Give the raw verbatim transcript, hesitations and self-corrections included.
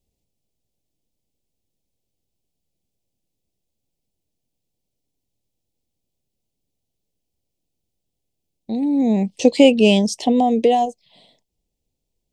Hmm, çok ilginç. Tamam, biraz